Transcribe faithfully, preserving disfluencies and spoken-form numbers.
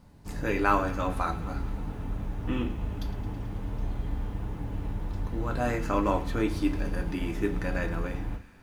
เคยเล่าให้เขาฟังป่ะอืมกูว่าได้เขาลองช่วยคิดอาจจะดีขึ้นก็ได้นะเว้ย